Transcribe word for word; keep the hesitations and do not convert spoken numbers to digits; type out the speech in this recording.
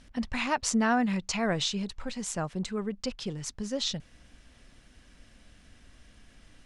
And perhaps now in her terror she had put herself into a ridiculous position.